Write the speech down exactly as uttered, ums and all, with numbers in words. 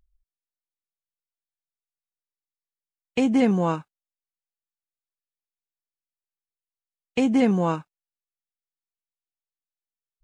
Aidez-moi. Aidez-moi.